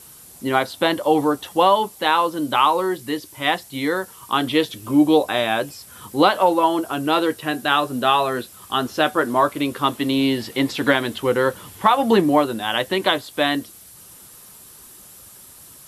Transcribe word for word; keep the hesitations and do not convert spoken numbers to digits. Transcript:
You know, I've spent over twelve thousand dollars this past year on just Google ads, let alone another ten thousand dollars on separate marketing companies, Instagram and Twitter. Probably more than that. I think I've spent